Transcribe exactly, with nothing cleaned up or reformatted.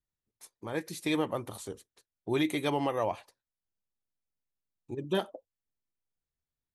ما عرفتش تجيبها يبقى انت خسرت، وليك اجابه مره واحده. نبدا.